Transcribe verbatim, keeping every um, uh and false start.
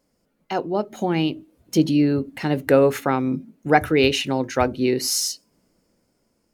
At what point did you kind of go from recreational drug use